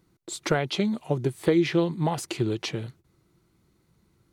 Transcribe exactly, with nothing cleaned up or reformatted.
Stretching of the facial musculature.